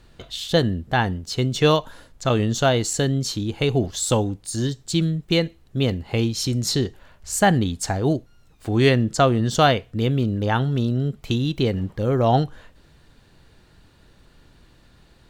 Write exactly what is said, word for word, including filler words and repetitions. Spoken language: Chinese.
圣诞千秋，赵元帅身骑黑虎，手执金鞭，面黑心赤，善理财物。伏愿赵元帅怜悯良民，提点德容。